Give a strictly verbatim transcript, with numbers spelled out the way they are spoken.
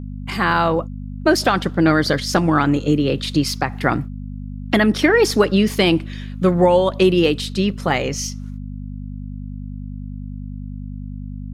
how most entrepreneurs are somewhere on the A D H D spectrum. And I'm curious what you think the role A D H D plays